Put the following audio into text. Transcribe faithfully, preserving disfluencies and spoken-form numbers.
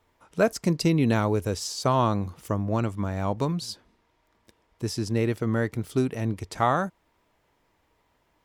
Let's continue now with a song from one of my albums. This is Native American Flute and Guitar.